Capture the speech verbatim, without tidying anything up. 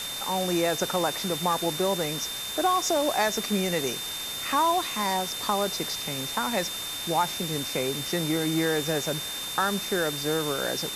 only as a collection of marble buildings, but also as a community. How has politics changed? How has Washington changed in your years as an armchair observer, as it